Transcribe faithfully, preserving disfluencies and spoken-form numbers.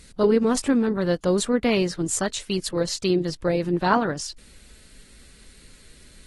But we must remember that those were days when such feats were esteemed as brave and valorous.